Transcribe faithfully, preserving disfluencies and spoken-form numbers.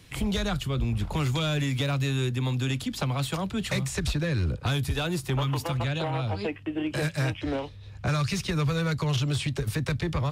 qu'une galère, tu vois. Donc quand je vois les galères des, des membres de l'équipe, ça me rassure un peu, tu vois. Exceptionnel. Ah, l'été dernier, c'était moi, Mister Galère. Là. Euh, euh, alors, qu'est-ce qu'il y a dans Panama quand je me suis ta- fait taper par un